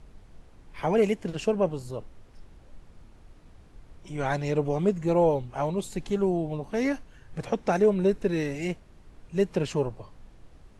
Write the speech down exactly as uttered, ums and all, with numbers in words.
حوالي لتر شوربه بالظبط. يعني أربعمية جرام او نص كيلو ملوخيه بتحط عليهم لتر ايه، لتر شوربه.